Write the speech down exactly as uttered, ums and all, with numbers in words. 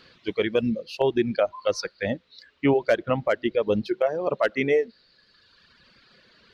जो करीबन सौ दिन का कह सकते हैं कि वो कार्यक्रम पार्टी का बन चुका है और पार्टी ने